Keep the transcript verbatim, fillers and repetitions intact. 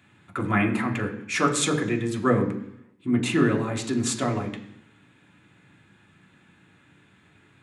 of my encounter short-circuited his robe. He materialized in the starlight.